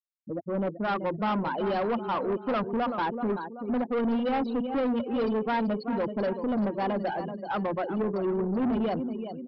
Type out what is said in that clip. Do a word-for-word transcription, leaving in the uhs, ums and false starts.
madaxweyne Barack Obama ayaa waxa uu kulan kula qaatay madaxweynayaasha Kenya iyo Uganda sidoo kale kula magaalada Addis Ababa iyadoo ay weynayaan